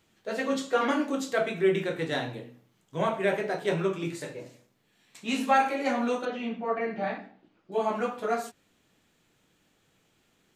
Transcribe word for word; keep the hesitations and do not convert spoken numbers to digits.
तो ऐसे कुछ कॉमन कुछ टॉपिक रेडी करके जाएंगे घुमा फिरा के, ताकि हम लोग लिख सकें। इस बार के लिए हम लोग का जो इंपॉर्टेंट है वो हम लोग थोड़ा